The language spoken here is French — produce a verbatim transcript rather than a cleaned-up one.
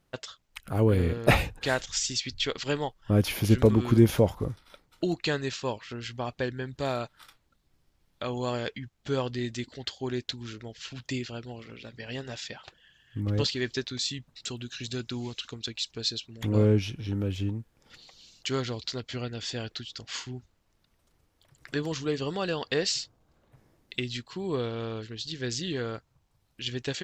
quatre, Ah ouais. euh, quatre, six, huit, tu vois, vraiment, Ouais, tu faisais je pas beaucoup me... d'efforts, quoi. Aucun effort, je, je me rappelle même pas avoir eu peur des, des contrôles et tout, je m'en foutais vraiment, je- j'avais rien à faire. Je Ouais. pense qu'il y avait peut-être aussi une sorte de crise d'ado, un truc comme ça qui se passait à ce moment-là. Ouais, j- j'imagine. Tu vois, genre, t'en as plus rien à faire et tout, tu t'en fous. Mais bon, je voulais vraiment aller en S, et du coup, euh, je me suis dit, vas-y, euh, je vais taffer